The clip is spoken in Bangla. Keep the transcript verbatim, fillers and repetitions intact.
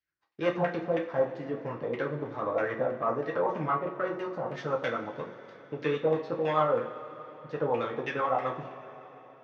A thirty five five G যে ফোনটা এটাও কিন্তু ভালো, আর এটার বাজেট এটা অবশ্য মার্কেট প্রাইস দিয়ে হচ্ছে আঠাশ হাজার টাকার মতো, কিন্তু এটা হচ্ছে তোমার যেটা বললাম এটা যদি আবার আলাদা